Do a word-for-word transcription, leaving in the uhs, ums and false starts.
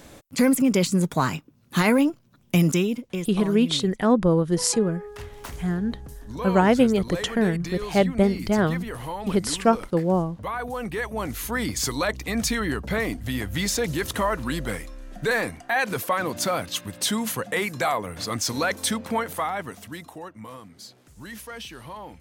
Terms and conditions apply. Hiring? Indeed is He had reached an elbow of the sewer, and, arriving at the turn with head bent down, he had struck the wall. Buy one, get one free select interior paint via Visa gift card rebate. Then, add the final touch with two for eight dollars on select two point five or three quart mums. Refresh your home.